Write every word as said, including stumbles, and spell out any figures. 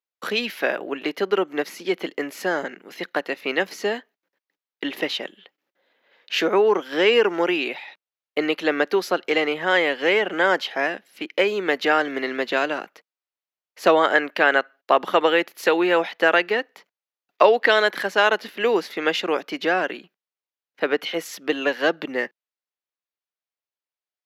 مخيفة واللي تضرب نفسية الإنسان وثقته في نفسه الفشل. شعور غير مريح إنك لما توصل إلى نهاية غير ناجحة في أي مجال من المجالات، سواء كانت طبخة بغيت تسويها واحترقت أو كانت خسارة فلوس في مشروع تجاري، فبتحس بالغبنة